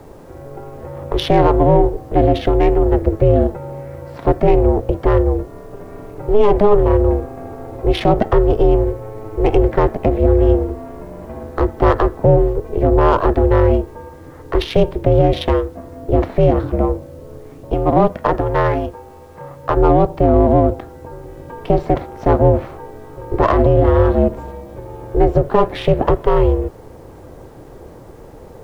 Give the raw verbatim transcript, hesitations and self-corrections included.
אשר אמרו ללשוננו נגביר, שפתנו איתנו. מי אדון לנו, משוד עניים, מענקת אביונים. עתה אקום יאמר אדוני, אשית בישע יפיח לו. אמרות אדוני, אמרות טהורות, כסף צרוף, בעלי לארץ, מזוקק שבעתיים.